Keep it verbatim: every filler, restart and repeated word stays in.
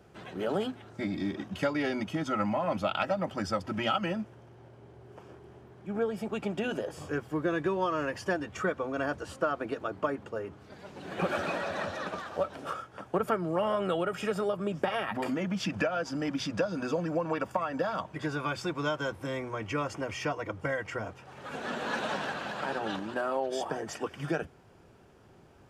Really? Hey, uh, Kelly and the kids are their moms. I, I got no place else to be. I'm in. You really think we can do this? If we're gonna go on an extended trip, I'm gonna have to stop and get my bite played. What? What if I'm wrong, though? What if she doesn't love me back? Well, maybe she does, and maybe she doesn't. There's only one way to find out. Because if I sleep without that thing, my jaw snaps shut like a bear trap. I don't know. Spence, look, you gotta...